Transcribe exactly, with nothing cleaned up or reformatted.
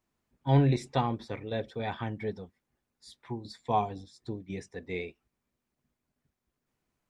Only stumps are left where hundreds of spruce firs stood yesterday.